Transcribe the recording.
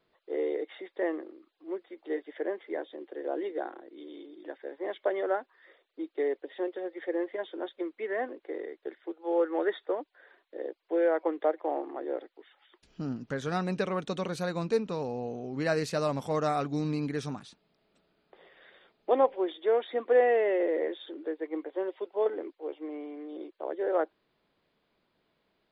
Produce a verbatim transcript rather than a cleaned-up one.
eh, existen múltiples diferencias entre la Liga y la Federación Española, y que precisamente esas diferencias son las que impiden que, que el fútbol modesto eh, pueda contar con mayores recursos. Hmm. ¿Personalmente Roberto Torres sale contento o hubiera deseado a lo mejor algún ingreso más? Bueno, pues yo siempre, desde que empecé en el fútbol, pues mi, mi caballo de batalla